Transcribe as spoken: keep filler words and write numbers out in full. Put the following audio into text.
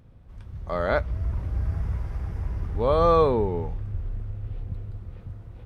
Alright. Whoa.